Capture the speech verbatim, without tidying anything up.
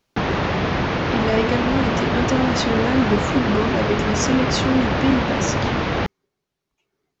Il a également été international de football avec la sélection du Pays basque.